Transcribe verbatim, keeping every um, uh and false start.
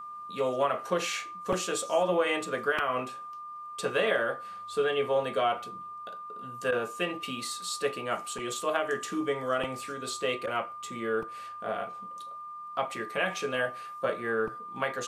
you'll want to push push this all the way into the ground to there, so then you've only got the thin piece sticking up. So you'll still have your tubing running through the stake and up to your uh, up to your connection there, but your micro